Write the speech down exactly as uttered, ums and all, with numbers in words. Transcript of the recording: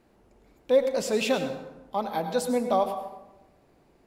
Take a session on adjustment of